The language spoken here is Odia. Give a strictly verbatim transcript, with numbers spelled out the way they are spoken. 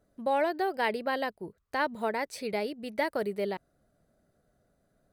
ବଳଦ ଗାଡ଼ିବାଲାକୁ ତା ଭଡ଼ା ଛିଡ଼ାଇ ବିଦା କରିଦେଲା ।